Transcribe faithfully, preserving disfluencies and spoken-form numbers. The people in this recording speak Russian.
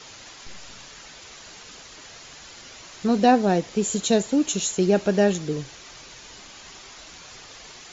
Ну давай, ты сейчас учишься, я подожду.